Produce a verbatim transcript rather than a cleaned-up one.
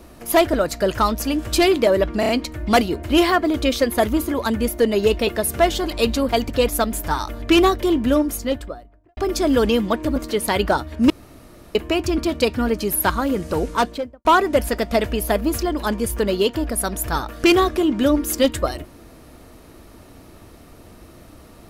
Psychological counselling, child development మరియు rehabilitation సర్వీసులు అందిస్తున్న ఏకైక స్పెషల్ ఎడ్యు హెల్త్ కేర్ సంస్థ పినాకిల్ బ్లూమ్స్ నెట్వర్క్. ప్రపంచంలోనే మొట్టమొదటిసారిగా పేటెంటెడ్ టెక్నాలజీ సహాయంతో అత్యంత పారదర్శక థెరపీ సర్వీసులను అందిస్తున్న ఏకైక సంస్థ పినాకిల్ బ్లూమ్స్ నెట్వర్క్.